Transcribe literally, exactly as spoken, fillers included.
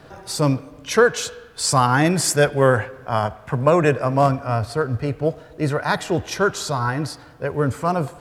some church signs that were uh, promoted among uh, certain people. These were actual church signs that were in front of